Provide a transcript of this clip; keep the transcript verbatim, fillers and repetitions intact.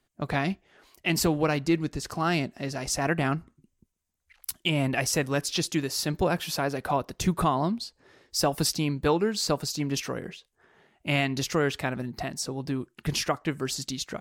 Okay. And so what I did with this client is I sat her down and I said, let's just do this simple exercise. I call it the two columns: self-esteem builders, self-esteem destroyers. And destroyer is kind of an intense. So we'll do constructive versus destructive.